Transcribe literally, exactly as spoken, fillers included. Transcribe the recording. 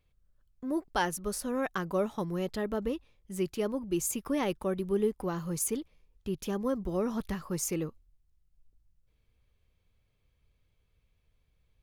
মোক পাঁচ বছৰৰ আগৰ সময় এটাৰ বাবে যেতিয়া মোক বেছিকৈ আয়কৰ দিবলৈ কোৱা হৈছিল তেতিয়া মই বৰ হতাশ হৈছিলোঁ।